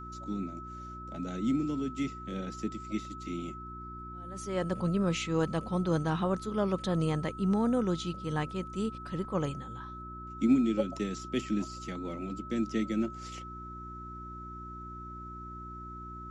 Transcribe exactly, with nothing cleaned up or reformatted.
school nang anda immunology certification che la se anda kongi ma shu anda khondo anda hawar chukla lokta ni anda immunology ki la ke ti curriculum ina la immunology specialist cha go ngo pen che gena